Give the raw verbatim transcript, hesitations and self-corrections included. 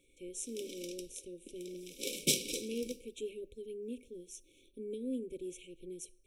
Personally, Starfin, but neither could you help loving Nicholas and knowing that his happiness